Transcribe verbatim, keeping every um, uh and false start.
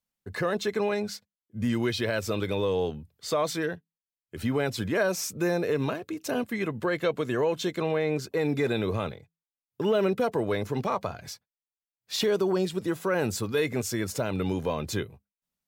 The current chicken wings? Do you wish you had something a little saucier? If you answered yes, then it might be time for you to break up with your old chicken wings and get a new honey. Lemon pepper wing from Popeyes. Share the wings with your friends so they can see it's time to move on too.